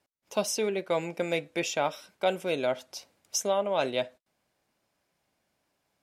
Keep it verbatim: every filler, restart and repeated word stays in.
Tásúla gom go mbeidh briseach gan bhfuillirt, Slán abhaile.